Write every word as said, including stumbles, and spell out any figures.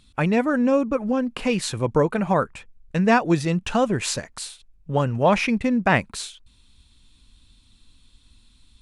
I never knowed but one case of a broken heart, and that was in t'other sex, one Washington Banks.